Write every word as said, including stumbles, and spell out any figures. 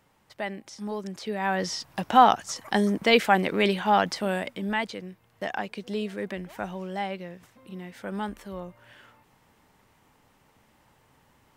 spent more than two hours apart, and they find it really hard to imagine that I could leave Ruben for a whole leg of, you know, for a month or